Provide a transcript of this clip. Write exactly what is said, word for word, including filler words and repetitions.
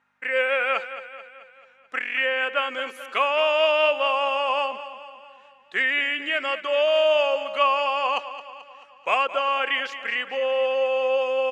Преданным скалам ты ненадолго подаришь прибой.